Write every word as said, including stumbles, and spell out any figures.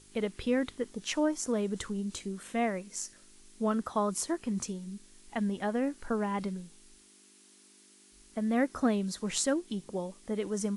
it appeared that the choice lay between two fairies, one called Serpentine and the other Paradine, and their claims were so equal that it was impossible